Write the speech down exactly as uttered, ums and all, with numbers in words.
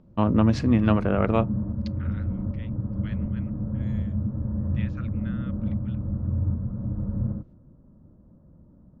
No, no me sé ni el nombre, la verdad. Ah, ok. Bueno, bueno. Eh, ¿tienes alguna película?